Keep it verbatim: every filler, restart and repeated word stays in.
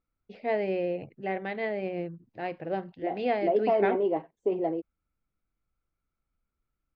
Hija de la hermana de, ay, perdón, la La, amiga de la tu hija de mi hija. amiga, sí, la amiga.